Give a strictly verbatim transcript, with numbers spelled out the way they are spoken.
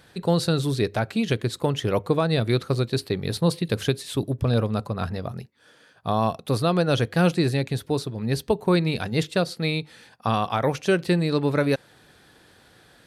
Konsenzus je taký, že keď skončí rokovanie a vy odchádzate z tej miestnosti, tak všetci sú úplne rovnako nahnevaní. A to znamená, že každý je nejakým spôsobom nespokojný a nešťastný a, a rozčertený, lebo vravia,